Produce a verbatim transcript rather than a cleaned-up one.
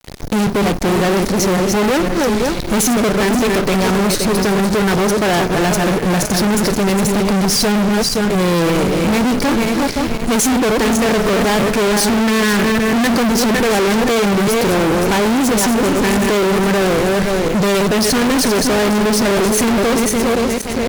la hiperactividad del tríceps deltoides. Es importante que tengamos justamente una voz para las, las personas que tienen esta condición eh, médica. Es importante recordar que es una, una condición prevalente en nuestro país. Es importante el número de, de personas, sobre todo en niños adolescentes,